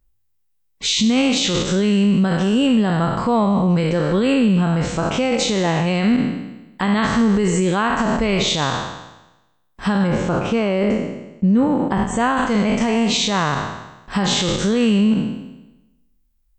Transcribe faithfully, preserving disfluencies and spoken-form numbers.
שני שוטרים מגיעים למקום ומדברים עם המפקד שלהם. אנחנו בזירת הפשע. המפקד, נו, עצרתם את האישה. השוטרים,